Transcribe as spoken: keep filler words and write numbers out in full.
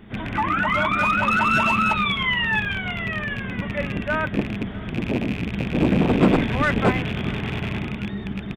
Okay, stuck. Horrifying.